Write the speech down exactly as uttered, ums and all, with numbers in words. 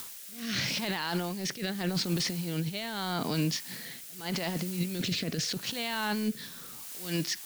ja, keine Ahnung, es geht dann halt noch so ein bisschen hin und her und er meinte, er hatte nie die Möglichkeit, das zu klären und